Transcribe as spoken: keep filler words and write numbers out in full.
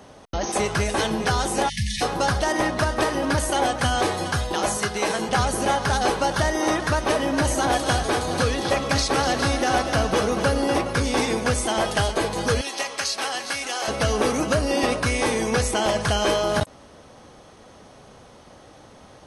बदल बदल मसाता नासिदे अंदाज राता बदल बदल मसाता गुल दे कश्मीरी राता गुरबल की वसाता गुल दे कश्मीरी राता गुरबल की वसाता।